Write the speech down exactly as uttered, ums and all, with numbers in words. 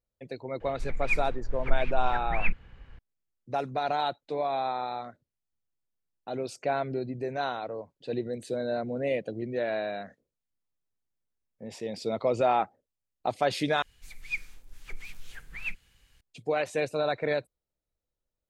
come quando si è passati, secondo me, da, dal baratto a, allo scambio di denaro, cioè l'invenzione della moneta, quindi è, nel senso, una cosa affascinante. Ci può essere stata la creazione